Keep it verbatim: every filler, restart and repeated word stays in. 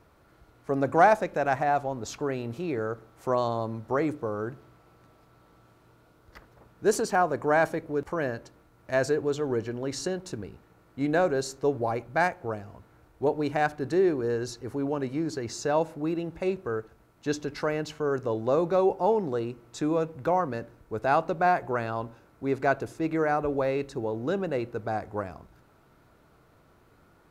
From the graphic that I have on the screen here from BraveBird, this is how the graphic would print as it was originally sent to me. You notice the white background. What we have to do is, if we want to use a self-weeding paper just to transfer the logo only to a garment without the background, we have got to figure out a way to eliminate the background.